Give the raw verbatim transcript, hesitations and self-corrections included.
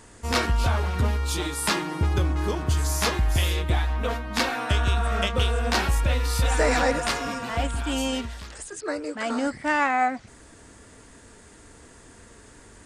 Without Gucci suits, them Gucci suits. Ain't got no job, but I stay shy. Say hi to Steve. Hi, Steve. This is my new my car. My new car.